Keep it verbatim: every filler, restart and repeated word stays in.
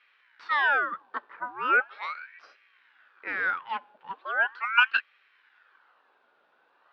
to a career change. Uh, if, if you were to look at